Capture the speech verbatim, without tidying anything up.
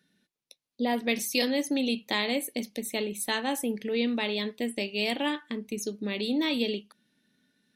Las versiones militares especializadas incluyen variantes de guerra, antisubmarina y helicóptera.